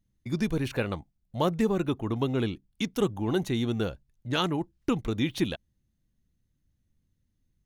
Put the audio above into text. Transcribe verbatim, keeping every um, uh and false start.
നികുതി പരിഷ്കരണം മധ്യവർഗ കുടുംബങ്ങളിൽ ഇത്ര ഗുണം ചെയ്യുമെന്ന് ഞാൻ ഒട്ടും പ്രതീക്ഷിച്ചില്ല.